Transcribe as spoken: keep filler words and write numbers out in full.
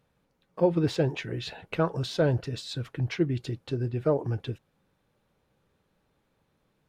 Over the centuries, countless scientists have contributed to the development of